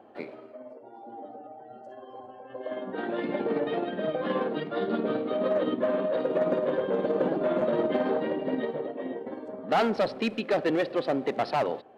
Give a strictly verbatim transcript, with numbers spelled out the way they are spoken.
Danzas típicas de nuestros antepasados.